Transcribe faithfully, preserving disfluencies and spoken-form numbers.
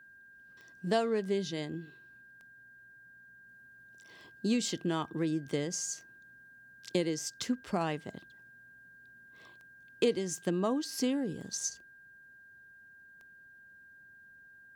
The Revision. You should not read this. It is too private. It is the most serious.